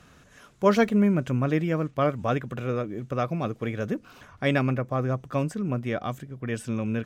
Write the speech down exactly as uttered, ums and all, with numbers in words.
போஷாக்கின்மை மற்றும் மலேரியாவால் பலர் பாதிக்கப்பட்டிருப்பதாகவும் அது கூறுகிறது. ஐநா மன்ற பாதுகாப்பு கவுன்சில், மத்திய ஆப்பிரிக்க குடியரசில்